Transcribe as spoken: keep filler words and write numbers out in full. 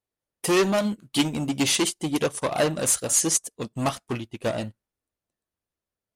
Tillmann ging in die Geschichte jedoch vor allem als Rassist und Machtpolitiker ein.